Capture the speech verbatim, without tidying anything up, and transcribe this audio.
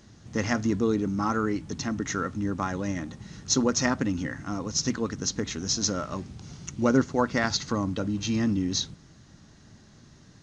that have the ability to moderate the temperature of nearby land. So what's happening here? Uh, let's take a look at this picture. This is a, a weather forecast from W G N News.